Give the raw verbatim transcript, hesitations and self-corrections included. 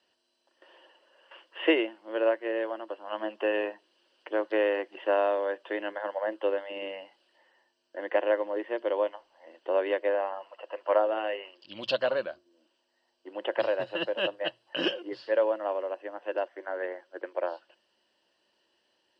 Sí, es verdad que, bueno, personalmente creo que quizá estoy en el mejor momento de mi de mi carrera, como dice, pero bueno, eh, todavía queda mucha temporada y... ¿Y mucha carrera? Y mucha carrera, eso espero también. Y espero, bueno, la valoración hacerla al final de, de temporada.